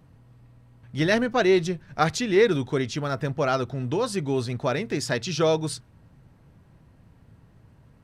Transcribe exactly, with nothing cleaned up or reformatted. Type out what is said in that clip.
Guilherme Parede, artilheiro do Coritiba na temporada com doze gols em quarenta e sete jogos,